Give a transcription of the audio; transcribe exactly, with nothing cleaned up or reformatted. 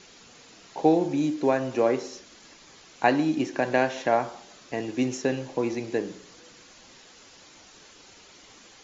Koh Bee Tuan Joyce, Ali Iskandar Shah and Vincent Hoisington.